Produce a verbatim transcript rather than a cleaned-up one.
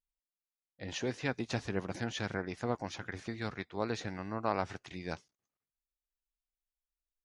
En Suecia, dicha celebración se realizaba con sacrificios rituales en honor a la fertilidad.